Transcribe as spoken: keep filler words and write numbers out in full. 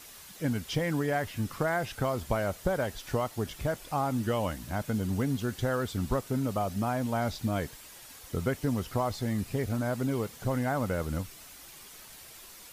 in a chain reaction crash caused by a FedEx truck which kept on going. Happened in Windsor Terrace in Brooklyn about nine last night. The victim was crossing Caton Avenue at Coney Island Avenue.